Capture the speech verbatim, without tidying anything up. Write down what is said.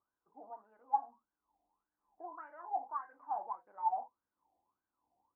ถึงวันนี้หรือยังรู้ไหมเรื่องหงกลายเป็นแผลใหญ่ไปแล้ว